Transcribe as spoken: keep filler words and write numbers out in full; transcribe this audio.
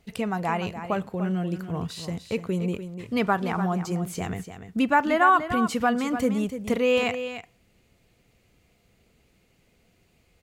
perché magari, magari qualcuno, qualcuno non li conosce, non li conosce e, quindi e quindi ne parliamo, ne parliamo oggi insieme. insieme. Vi parlerò, Vi parlerò principalmente, principalmente di tre... tre...